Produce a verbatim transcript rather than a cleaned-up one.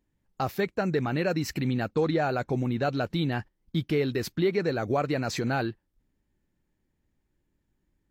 afectan de manera discriminatoria a la comunidad latina y que el despliegue de la Guardia Nacional